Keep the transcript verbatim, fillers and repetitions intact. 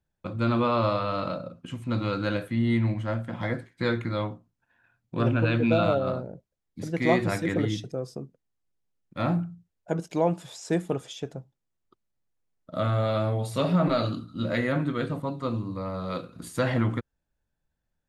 ودانا بقى شفنا دل- دلافين ومش عارف في حاجات كتير كده، ده ورحنا كل ده لعبنا تحب تطلعهم في سكيت على الصيف ولا في الجليد. الشتاء أصلا؟ اه. تحب تطلعهم في الصيف ولا في الشتاء؟ آه، والصراحة أنا الأيام دي بقيت أفضل آه، الساحل وكده.